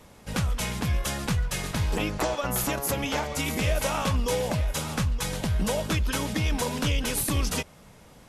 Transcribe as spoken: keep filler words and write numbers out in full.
Прикован сердцем я к тебе давно, но быть любимым мне не суждено.